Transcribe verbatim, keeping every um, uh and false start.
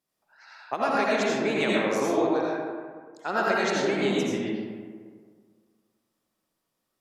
Она, конечно, менее образованная, она, конечно, менее интеллигентная.